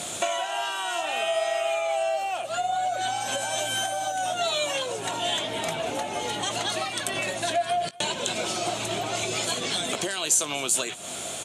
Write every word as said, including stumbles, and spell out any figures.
Apparently someone was late.